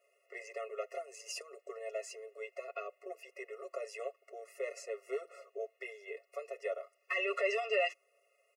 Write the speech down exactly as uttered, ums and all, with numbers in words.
Président de la transition, le colonel Assimi Goïta a profité de l'occasion pour faire ses vœux au pays. Fanta Diarra. À l'occasion de la